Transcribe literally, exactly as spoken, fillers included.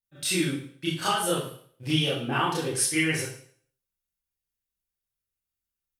to, because of the amount of experience